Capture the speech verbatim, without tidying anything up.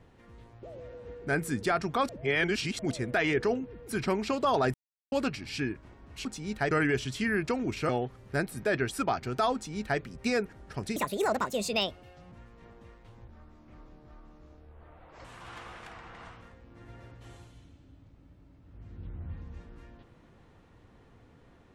男子家住高田的徐，目前待业中，自称收到来自多的指示，收集一台。二月十七日中午时候，男子带着四把折刀及一台笔电闯进小学一楼的保健室内。